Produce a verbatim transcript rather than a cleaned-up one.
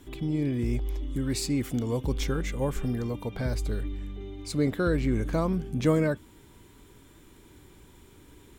community you receive from the local church or from your local pastor. So we encourage you to come, join our